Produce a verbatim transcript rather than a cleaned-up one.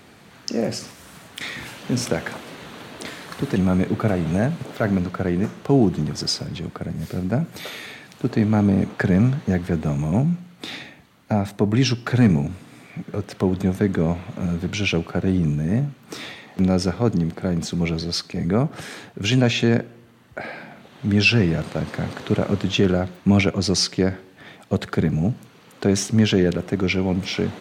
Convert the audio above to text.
Jest. Więc tak. Tutaj mamy Ukrainę, fragment Ukrainy, południe w zasadzie Ukrainy, prawda? Tutaj mamy Krym, jak wiadomo, a w pobliżu Krymu, od południowego wybrzeża Ukrainy, na zachodnim krańcu Morza Azowskiego, wrzyna się mierzeja taka, która oddziela Morze Azowskie od Krymu. To jest mierzeja, dlatego że łączy